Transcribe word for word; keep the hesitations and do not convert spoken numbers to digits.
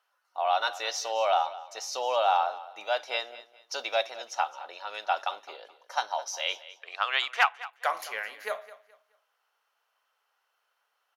好啦，那直接说了啦，直接说了啦，礼拜天这礼拜天的场啊，领航员打钢铁人，看好谁？领航员一票，钢铁人一票。